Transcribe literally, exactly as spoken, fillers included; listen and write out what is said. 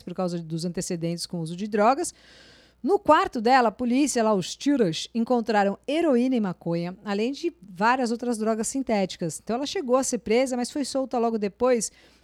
por causa dos antecedentes com o uso de drogas. No quarto dela, a polícia, lá os tiras, encontraram heroína e maconha, além de várias outras drogas sintéticas. Então ela chegou a ser presa, mas foi solta logo depois